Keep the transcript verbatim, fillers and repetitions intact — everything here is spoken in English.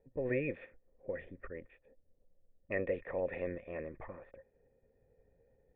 believe what he preached, and they called him an impostor.